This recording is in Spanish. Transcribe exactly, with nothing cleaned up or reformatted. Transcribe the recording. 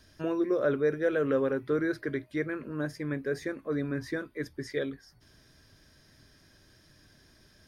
El módulo alberga los laboratorios que requieren una cimentación o dimensión especiales.